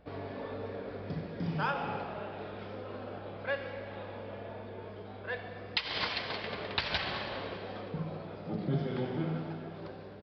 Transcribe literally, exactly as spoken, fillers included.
Start. Break.